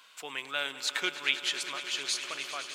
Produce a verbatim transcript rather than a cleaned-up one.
Forming loans could reach as much as twenty-five